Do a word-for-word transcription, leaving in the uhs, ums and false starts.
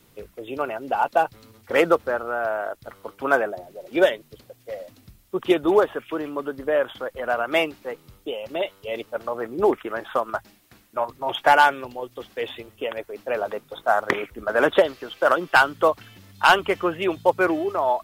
e così non è andata, credo per, per fortuna della, della Juventus, perché tutti e due, seppur in modo diverso e raramente insieme, ieri per nove minuti, ma insomma non, non staranno molto spesso insieme quei tre, l'ha detto Sarri prima della Champions, però intanto anche così un po' per uno